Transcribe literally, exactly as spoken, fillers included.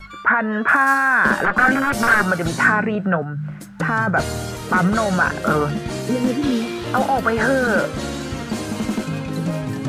พันผ้าแล้วก็รีดนมมันจะมีท่ารีดนมท่าแบบปั๊มนมอ่ะเออยังไงพี่เอาออกไปเถอะ